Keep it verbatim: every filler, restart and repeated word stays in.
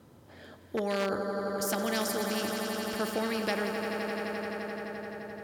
or someone else will be performing better